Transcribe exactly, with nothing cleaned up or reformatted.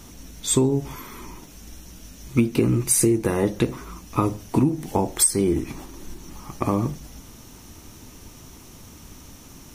So we can say that a group of cell, a